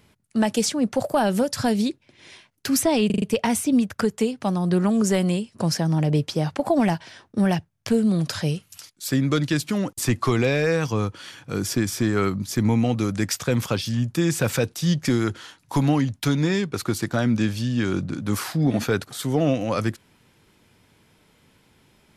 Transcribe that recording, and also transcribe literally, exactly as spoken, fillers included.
Ma question est pourquoi, à votre avis, tout ça a été assez mis de côté pendant de longues années concernant l'abbé Pierre? Pourquoi on l'a, on l'a peu montré? C'est une bonne question. Ses colères, euh, ces, ces, euh, ces moments de, d'extrême fragilité, sa fatigue, euh, comment il tenait, parce que c'est quand même des vies de, de fous, en fait. Souvent, on, avec